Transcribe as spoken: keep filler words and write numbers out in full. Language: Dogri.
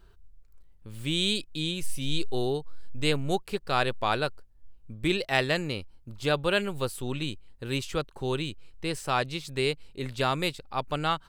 वी ई सी ओ दे मुक्ख कार्यपालक बिल एलन ने जबरन वसूली, रिश्वतखोरी ते साजिश दे इल्जामें च अपना